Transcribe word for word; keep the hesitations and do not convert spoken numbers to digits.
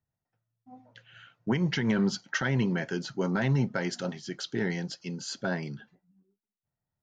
Wintringham's training methods were mainly based on his experience in Spain.